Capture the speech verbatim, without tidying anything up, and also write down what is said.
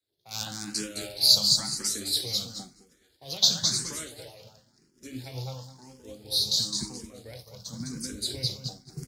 and uh, some practicing as well. I was actually quite surprised that I didn't have a lot of problems to hold my breath for two minutes in the swim.